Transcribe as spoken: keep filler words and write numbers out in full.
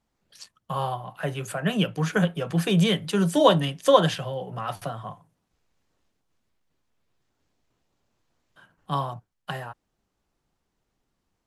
哦，哎，就反正也不是也不费劲，就是做那做的时候麻烦哈。啊，哎呀，